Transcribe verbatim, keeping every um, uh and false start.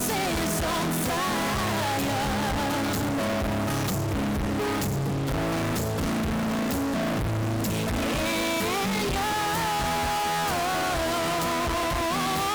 is on fire.